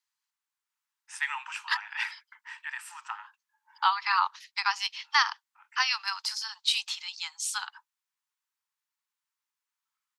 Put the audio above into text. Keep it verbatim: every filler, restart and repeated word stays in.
形容不出来的，有点复杂。OK， 好，没关系。那它有没有就是很具体的颜色？